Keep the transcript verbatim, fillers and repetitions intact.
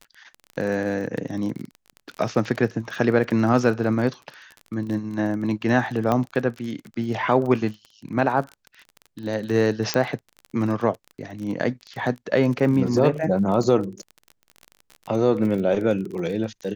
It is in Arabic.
آه، يعني اصلا فكره انت خلي بالك ان هازارد لما يدخل من من الجناح للعمق كده بي بيحول الملعب ل- ل- لساحه من الرعب. يعني اي حد ايا كان مين بالظبط، المدافع. لان هازارد هازارد من اللعيبه القليله في تاريخ